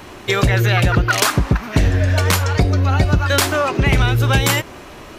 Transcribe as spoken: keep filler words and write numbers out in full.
ये वो कैसे आएगा बताओ। दोस्तों अपने हिमांशु भाई हैं।